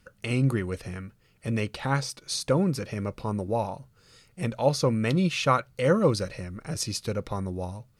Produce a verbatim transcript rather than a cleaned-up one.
angry with him, and they cast stones at him upon the wall. And also many shot arrows at him as he stood upon the wall.